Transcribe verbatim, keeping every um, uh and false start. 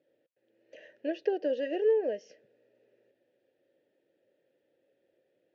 Ну что, ты уже вернулась?